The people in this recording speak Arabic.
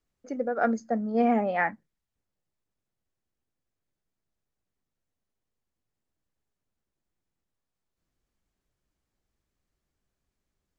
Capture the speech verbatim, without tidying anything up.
اللي ببقى مستنياها يعني.